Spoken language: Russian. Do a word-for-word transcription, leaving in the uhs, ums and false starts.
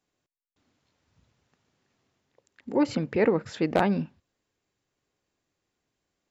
восемь первых свиданий